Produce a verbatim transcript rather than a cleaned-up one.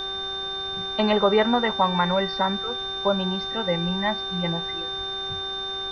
En el gobierno de Juan Manuel Santos fue ministro de Minas y Energía.